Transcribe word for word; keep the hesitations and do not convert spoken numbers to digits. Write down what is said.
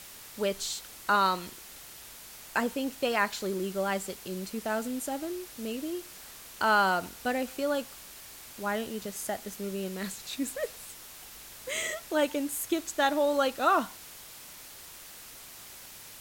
which um, I think they actually legalized it in two thousand seven, maybe. Um, but I feel like, why don't you just set this movie in Massachusetts? Like, and skipped that whole, like, oh,